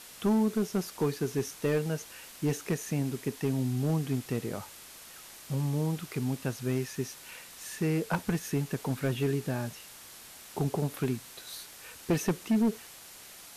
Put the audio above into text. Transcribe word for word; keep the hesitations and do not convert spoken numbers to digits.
todas as coisas externas e esquecendo que tem um mundo interior. Um mundo que muitas vezes se apresenta com fragilidade, com conflitos, perceptível